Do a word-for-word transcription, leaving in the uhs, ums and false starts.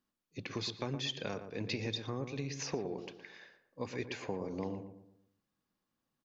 It was bunched up, and he had hardly thought of it for a long